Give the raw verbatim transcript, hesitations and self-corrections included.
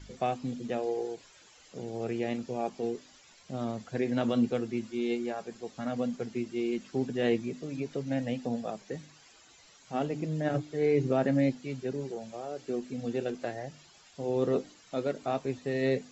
के पास मत जाओ, और या इनको आप ख़रीदना बंद कर दीजिए या आप इनको खाना बंद कर दीजिए, ये छूट जाएगी, तो ये तो मैं नहीं कहूँगा आपसे। हाँ, लेकिन मैं आपसे इस बारे में एक चीज़ ज़रूर कहूँगा जो कि मुझे लगता है, और अगर आप इसे